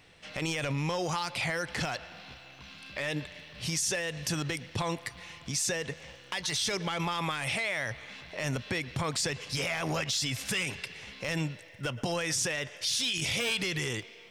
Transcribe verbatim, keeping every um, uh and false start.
and he had a mohawk haircut. And he said to the big punk, he said, I just showed my mom my hair. And the big punk said, yeah, what'd she think? And the boy said, she hated it.